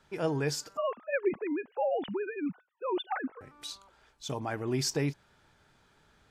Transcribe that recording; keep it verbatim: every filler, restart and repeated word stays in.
a list of everything that falls within those time frames. So my release date